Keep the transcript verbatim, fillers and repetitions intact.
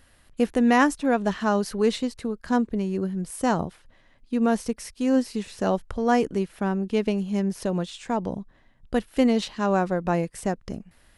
If the master of the house wishes to accompany you himself, you must excuse yourself politely from giving him so much trouble, but finish, however, by accepting.